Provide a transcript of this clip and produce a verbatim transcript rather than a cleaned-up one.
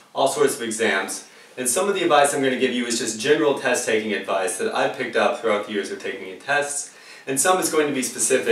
all sorts of exams. And some of the advice I'm going to give you is just general test taking advice that I've picked up throughout the years of taking tests, and some is going to be specific